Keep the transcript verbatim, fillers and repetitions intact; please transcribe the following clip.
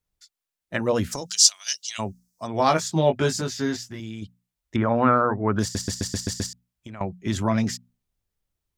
and really focus on it. You know, a lot of small businesses, the the owner or this, you know, is running